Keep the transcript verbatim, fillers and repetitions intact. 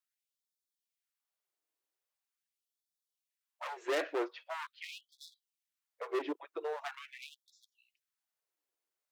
Pois é, pô, tipo, eu vejo muito no anime.